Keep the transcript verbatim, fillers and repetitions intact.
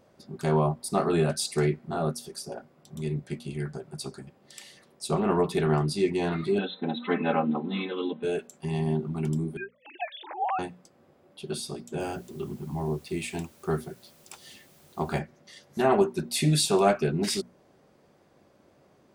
Okay, well, it's not really that straight. Now let's fix that. I'm getting picky here, but that's okay. So I'm going to rotate around Z again. I'm just going to straighten that on the lean a little bit, and I'm going to move it okay, just like that. A little bit more rotation. Perfect. Okay. Now with the two selected, and this is